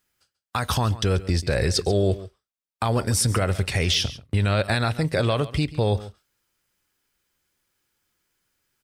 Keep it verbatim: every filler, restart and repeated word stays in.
I can't do it these days, or I want instant gratification, you know? And I think a lot of people